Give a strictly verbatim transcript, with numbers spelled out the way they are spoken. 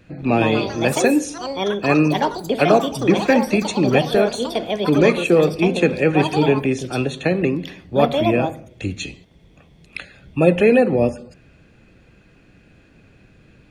my lessons and adopt different teaching methods to make sure each and every student is understanding what we are teaching. My trainer was